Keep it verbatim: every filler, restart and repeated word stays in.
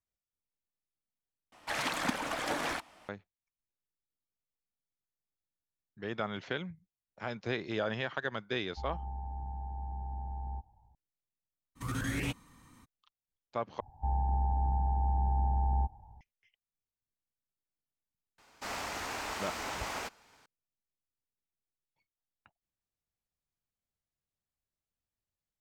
طيب، بعيد عن الفيلم. ها، انت هي- يعني هي حاجة مادية صح؟ طب خ... لا.